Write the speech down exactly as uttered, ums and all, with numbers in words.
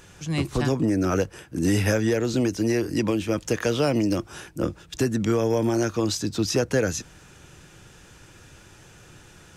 Różnica. No, podobnie, no ale ja, ja rozumiem, to nie, nie bądźmy aptekarzami. No, no, wtedy była łamana konstytucja, teraz